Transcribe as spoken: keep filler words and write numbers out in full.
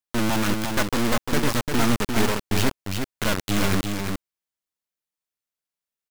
moment, ponieważ wtedy zaczynamy dopiero żyć prawdziwym